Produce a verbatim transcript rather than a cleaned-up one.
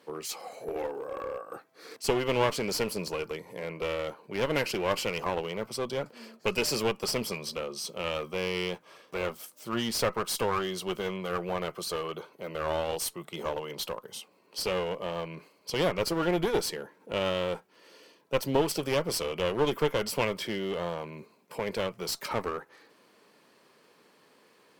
Horror. So we've been watching The Simpsons lately, and uh, we haven't actually watched any Halloween episodes yet, but this is what The Simpsons does. Uh, they they have three separate stories within their one episode, and they're all spooky Halloween stories. So, um, so yeah, that's what we're going to do this year. Uh, that's most of the episode. Uh, really quick, I just wanted to um, point out this cover.